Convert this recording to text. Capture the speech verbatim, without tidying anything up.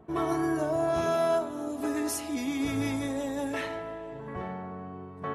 My love is here.